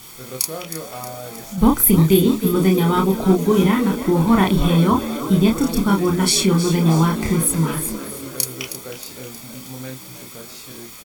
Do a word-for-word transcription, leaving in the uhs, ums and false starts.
Boxing Day nĩ mũthenya wa gũkũngũĩra na kuohora iheo iria tũtugagwo nacio mũthenya wa Christmas.